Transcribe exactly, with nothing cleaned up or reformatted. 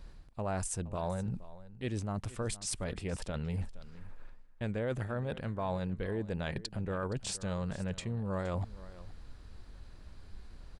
Alas, said Balin, it is not the first despite he hath done me. And there the hermit and Balin buried the knight under a rich stone and a tomb royal.